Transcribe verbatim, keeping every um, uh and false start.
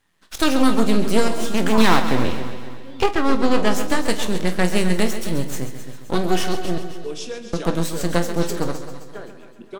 Что же мы будем делать с ягнятами? Этого было достаточно для хозяина гостиницы. Он вышел под усы господского